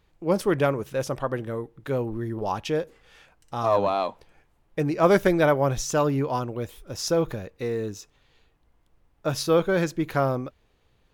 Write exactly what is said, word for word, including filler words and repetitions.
once we're done with this, I'm probably going to go, go rewatch it. Um, oh, wow. And the other thing that I want to sell you on with Ahsoka is Ahsoka has become